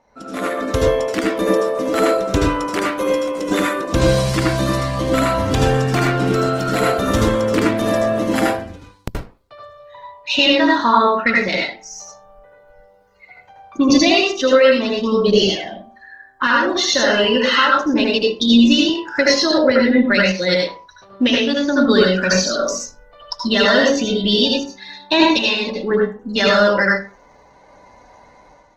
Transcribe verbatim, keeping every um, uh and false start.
Care the Hall presents. In today's jewelry making video, I will show you how to make an easy crystal ribbon bracelet made with some blue crystals, yellow seed beads, and end with yellow or